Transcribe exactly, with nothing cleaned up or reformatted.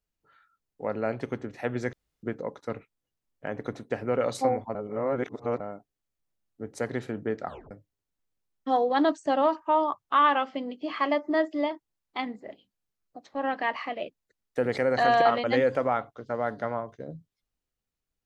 ولا انت كنت بتحبي تذاكري في البيت اكتر؟ يعني انت كنت بتحضري اصلا هو محاضرات اللي هو ليك محاضرات بتذاكري في البيت احسن؟ هو أنا بصراحة أعرف إن في حالات نازلة، أنزل أتفرج على الحالات. انت قبل كده دخلتي آه لأن عملية تبع تبع الجامعة وكده؟